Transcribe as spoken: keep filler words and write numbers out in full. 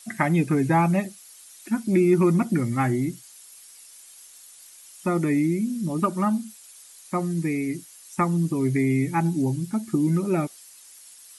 khá nhiều thời gian đấy, chắc đi hơn mất nửa ngày ấy. Sau đấy nó rộng lắm, xong về xong rồi về ăn uống các thứ nữa là